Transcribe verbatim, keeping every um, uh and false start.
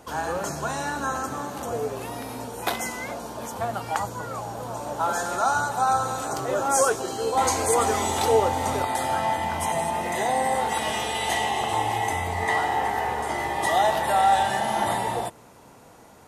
And when I'm away, it's kind of awful. I love how you look. There's a lot of people on the floor.